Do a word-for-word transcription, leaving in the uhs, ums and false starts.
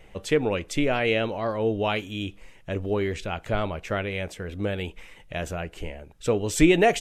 Timroye, T I M R O Y E, at Warriors dot com. I try to answer as many as I can. So we'll see you next